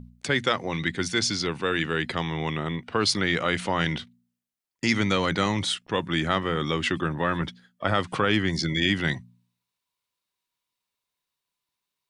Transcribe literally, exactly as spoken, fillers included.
take that one, because this is a very, very common one. And personally, I find, even though I don't probably have a low sugar environment, I have cravings in the evening.